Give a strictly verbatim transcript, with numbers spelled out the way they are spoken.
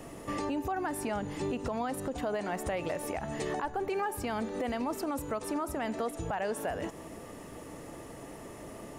información y cómo escuchó de nuestra iglesia. A continuación, tenemos unos próximos eventos para ustedes.